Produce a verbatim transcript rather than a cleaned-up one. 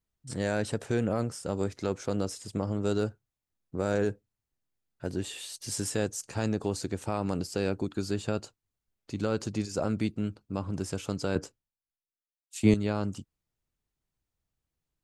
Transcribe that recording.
Ja, ich habe Höhenangst, aber ich glaube schon, dass ich das machen würde, weil, also ich, das ist ja jetzt keine große Gefahr, man ist da ja gut gesichert. Die Leute, die das anbieten, machen das ja schon seit vielen Jahren. Die,